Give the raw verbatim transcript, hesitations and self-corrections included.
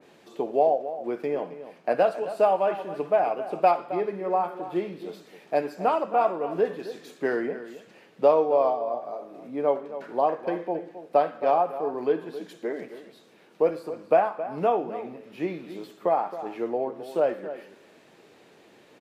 to walk with Him. And that's what salvation's about. It's about giving your life to Jesus. And it's not about a religious experience, though, uh, you know, a lot of people thank God for religious experiences. But it's about knowing Jesus Christ as your Lord and Savior.